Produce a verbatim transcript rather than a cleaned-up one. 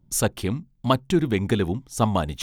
സഖ്യം മറ്റൊരു വെങ്കലവും സമ്മാനിച്ചു